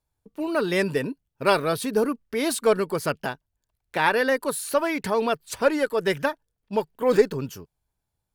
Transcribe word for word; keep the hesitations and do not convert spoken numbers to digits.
पूर्ण लेनदेन र रसिदहरू पेस गर्नुको सट्टा कार्यालयको सबै ठाउँमा छरिएको देख्दा म क्रोधित हुन्छु।